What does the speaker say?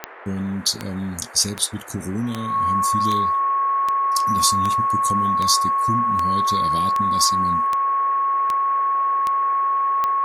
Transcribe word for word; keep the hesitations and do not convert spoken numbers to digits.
Und ähm, selbst mit Corona haben viele das noch nicht mitbekommen, dass die Kunden heute erwarten, dass jemand